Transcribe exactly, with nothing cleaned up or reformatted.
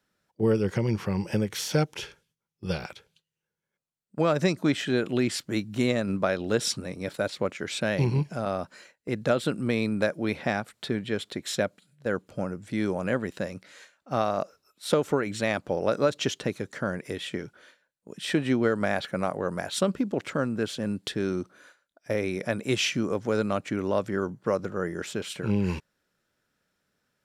where they're coming from and accept that? Well, I think we should at least begin by listening, if that's what you're saying. Mm-hmm. Uh, it doesn't mean that we have to just accept their point of view on everything. Uh, so, for example, let, let's just take a current issue. Should you wear a mask or not wear a mask? Some people turn this into a an issue of whether or not you love your brother or your sister. Mm.